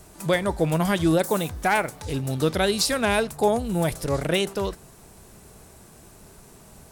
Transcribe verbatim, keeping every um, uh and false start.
bueno, cómo nos ayuda a conectar el mundo tradicional con nuestro reto